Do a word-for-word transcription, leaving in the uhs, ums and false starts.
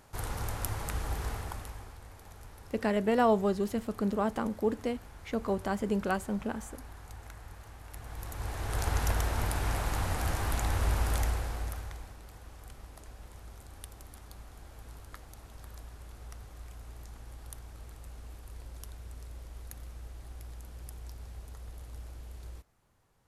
pe care Bella o văzuse făcând roata în curte și o căutase din clasă în clasă.